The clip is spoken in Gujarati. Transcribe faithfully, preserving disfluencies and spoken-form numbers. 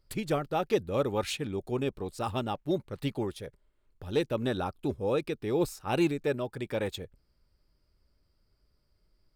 નથી જાણતા કે દર વર્ષે લોકોને પ્રોત્સાહન આપવું પ્રતિકૂળ છે, ભલે તમને લાગતું હોય કે તેઓ સારી રીતે નોકરી કરે છે.